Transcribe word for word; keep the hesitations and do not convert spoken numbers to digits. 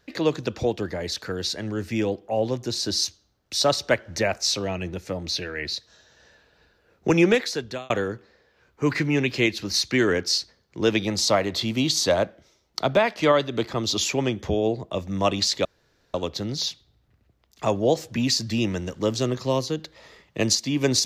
Take a look at the Poltergeist curse and reveal all of the sus- suspect deaths surrounding the film series. When you mix a daughter who communicates with spirits living inside a T V set, a backyard that becomes a swimming pool of muddy skeletons, a wolf beast demon that lives in a closet, and Steven